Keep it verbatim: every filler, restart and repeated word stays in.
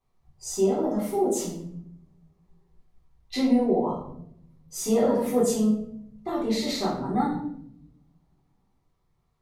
邪恶的父亲。至于我，邪恶的父亲到底是什么呢？